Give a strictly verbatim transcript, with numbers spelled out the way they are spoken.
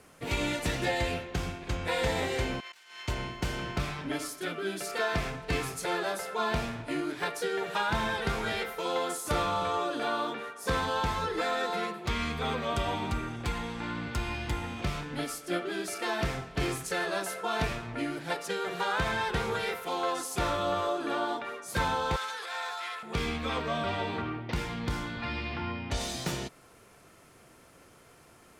Here today, hey. Mister Blue Sky, please tell us why you had to hide away for so long. So where did we go wrong? Mister Blue Sky, please tell us why you had to hide away for so long. So where did we go wrong?